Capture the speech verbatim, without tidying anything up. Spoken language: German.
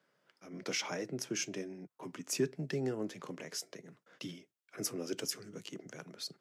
ähm, unterscheiden zwischen den komplizierten Dingen und den komplexen Dingen, die an so einer Situation übergeben werden müssen.